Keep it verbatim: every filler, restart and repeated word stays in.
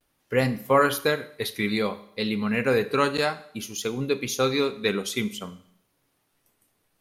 Brent Forrester escribió "El limonero de Troya" y su segundo episodio de "Los Simpson".